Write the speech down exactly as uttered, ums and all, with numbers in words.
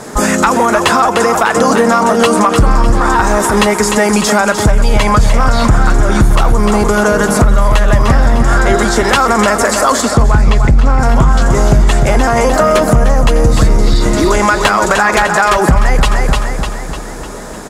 I wanna call, but if I do, then I'ma lose my pride. I had some niggas stay me, try to play me, ain't my slime. I know you fuck with me, but other tongue don't act like mine. They reaching out, I'm anti-social, so I hit the climb. Yeah, and I ain't going for that weird shit. You ain't my dog, but I got dogs on that.